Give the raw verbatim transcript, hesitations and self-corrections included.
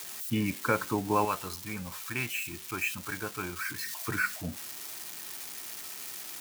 И как-то угловато сдвинув плечи, точно приготовившись к прыжку.